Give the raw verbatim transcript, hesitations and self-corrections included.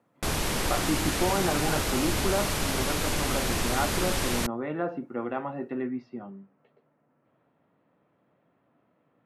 Participó en algunas películas, en diversas obras de teatro, telenovelas y programas de televisión.